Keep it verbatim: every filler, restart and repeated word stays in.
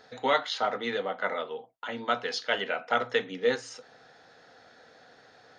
Lekuak sarbide bakarra du, hainbat eskailera tarte bidez